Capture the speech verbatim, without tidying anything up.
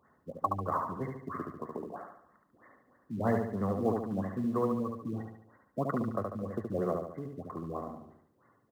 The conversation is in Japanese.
雨が激しく降ることだ。前地の大きな振動によって、元にたちの席では小さく弱い。